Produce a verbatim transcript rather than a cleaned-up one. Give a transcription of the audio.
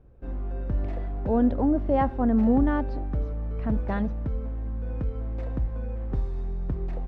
Und ungefähr vor einem Monat, ich kann es gar nicht